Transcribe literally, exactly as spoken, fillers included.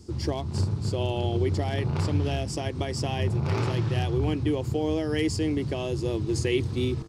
trucks. So we tried some of the side-by-sides and things like that. We wouldn't do a four-wheeler racing because of the safety